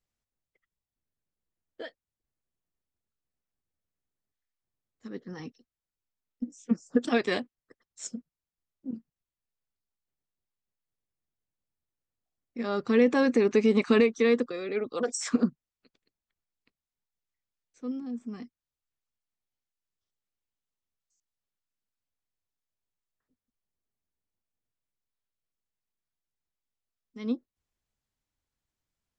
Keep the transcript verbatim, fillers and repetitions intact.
え食べてないけど。食べてない。そう。いやー、カレー食べてる時にカレー嫌いとか言われるからさ。そんなはずない。何